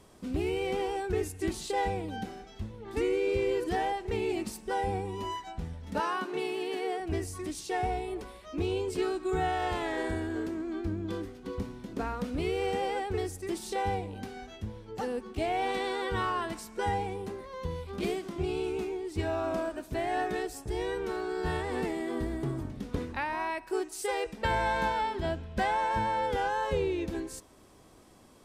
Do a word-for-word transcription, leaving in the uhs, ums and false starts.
Me, Mister Shane, please let me explain. By me, Mister Shane, means you're grand. By me, Mister Shane, again I'll explain. It means you're the fairest in the land. I could say Bella, Bella, even